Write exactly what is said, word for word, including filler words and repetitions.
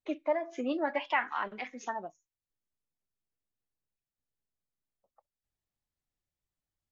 الثلاث سنين وهتحكي عن عن اخر سنه بس.